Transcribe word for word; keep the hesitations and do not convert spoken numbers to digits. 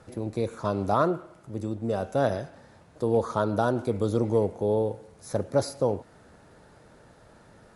क्योंकि ख़ानदान वजूद में आता है तो वो ख़ानदान के बुज़ुर्गों को, सरप्रस्तों